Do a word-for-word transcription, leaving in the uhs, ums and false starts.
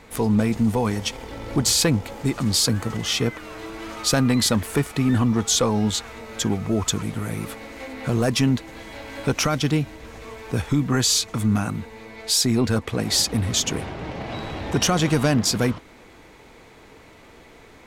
full maiden voyage would sink the unsinkable ship, sending some fifteen hundred souls to a watery grave. Her legend, her tragedy, the hubris of man sealed her place in history. The tragic events of April